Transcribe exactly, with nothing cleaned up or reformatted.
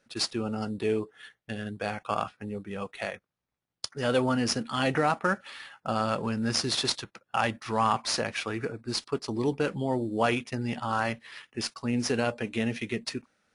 just do an undo and back off and you'll be okay. The other one is an eyedropper. Uh, when this is just a, eye drops actually. This puts a little bit more white in the eye. This cleans it up. Again, if you get too